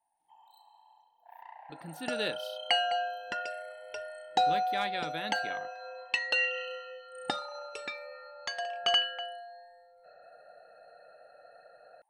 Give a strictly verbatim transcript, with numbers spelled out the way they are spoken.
But consider this. Like Yahya of Antioch,